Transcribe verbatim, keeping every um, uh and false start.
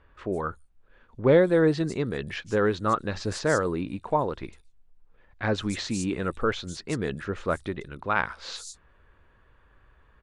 four. Where there is an image, there is not necessarily equality, as we see in a person's image reflected in a glass.